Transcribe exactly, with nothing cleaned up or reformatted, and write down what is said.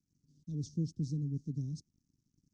I was first presented with the gospel.